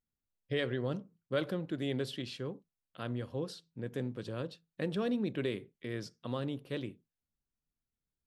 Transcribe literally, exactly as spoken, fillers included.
Hey everyone, welcome to the Industry Show. I'm your host, Nitin Bajaj, and joining me today is Amani Kelly.